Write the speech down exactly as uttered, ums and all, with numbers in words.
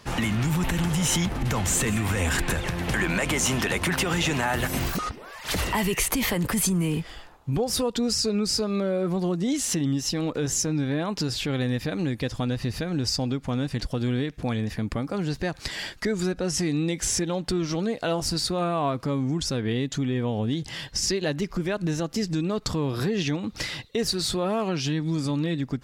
Les nouveaux talents d'ici dans Scène ouverte, le magazine de la culture régionale. Avec Stéphane Cousinet. Bonsoir à tous, nous sommes vendredi, c'est l'émission Scène ouverte sur L N F M, le quatre-vingt-neuf F M, le cent deux point neuf et le w w w point l n f m point com. J'espère que vous avez passé une excellente journée. Alors ce soir, comme vous le savez, tous les vendredis, c'est la découverte des artistes de notre région. Et ce soir, je vais vous emmener du côté